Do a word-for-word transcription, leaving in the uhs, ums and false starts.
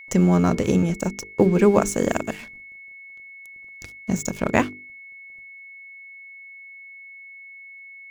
Timon hade inget att oroa sig över. Nästa fråga.